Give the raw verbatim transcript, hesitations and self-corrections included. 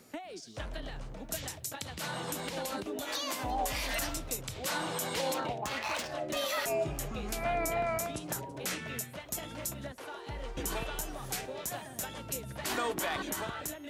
Hey, shakala, bukala, kalaka, no back.